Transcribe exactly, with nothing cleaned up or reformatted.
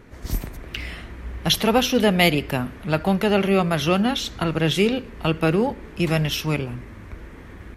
Es troba a Sud-amèrica: la conca del riu Amazones al Brasil, el Perú i Veneçuela.